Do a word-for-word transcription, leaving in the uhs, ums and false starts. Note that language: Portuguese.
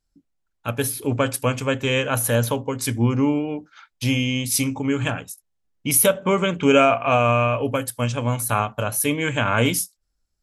a pessoa, o participante vai ter acesso ao Porto Seguro de cinco mil reais. E se, porventura, a, o participante avançar para cem mil reais,